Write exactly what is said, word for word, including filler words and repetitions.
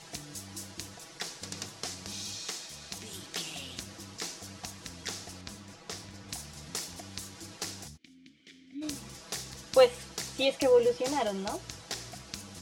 Pues sí, es que evolucionaron, ¿no?